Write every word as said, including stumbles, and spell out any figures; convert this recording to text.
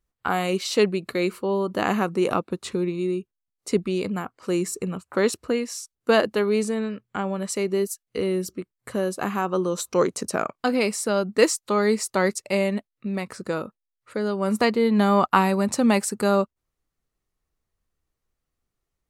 I should be grateful that I have the opportunity to be in that place in the first place. But the reason I want to say this is because I have a little story to tell. Okay, so this story starts in Mexico. For the ones that didn't know, I went to Mexico